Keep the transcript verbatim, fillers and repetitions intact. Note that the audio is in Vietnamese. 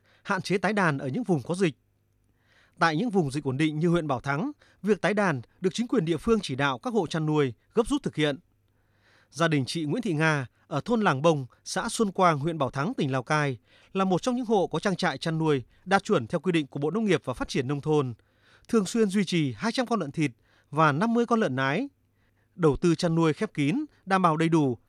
hạn chế tái đàn ở những vùng có dịch. Tại những vùng dịch ổn định như huyện Bảo Thắng, việc tái đàn được chính quyền địa phương chỉ đạo các hộ chăn nuôi gấp rút thực hiện. Gia đình chị Nguyễn Thị Nga ở thôn Làng Bông, xã Xuân Quang, huyện Bảo Thắng, tỉnh Lào Cai là một trong những hộ có trang trại chăn nuôi đạt chuẩn theo quy định của Bộ Nông nghiệp và Phát triển Nông thôn, thường xuyên duy trì hai trăm con lợn thịt và năm mươi con lợn nái. Đầu tư chăn nuôi khép kín, đảm bảo đầy đủ